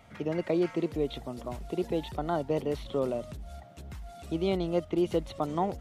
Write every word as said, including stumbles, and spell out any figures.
இது வந்து கையை திருப்பி வச்சு பண்ணுறோம். திருப்பி வச்சு பண்ணால் அது பேர் ரெஸ்ட் ரோலர். இதையும் நீங்கள் த்ரீ செட்ஸ் பண்ணோம்.